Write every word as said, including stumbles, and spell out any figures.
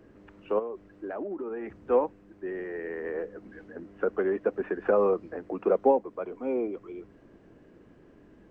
Yo laburo de esto, de, de ser periodista especializado en cultura pop, en varios medios, medios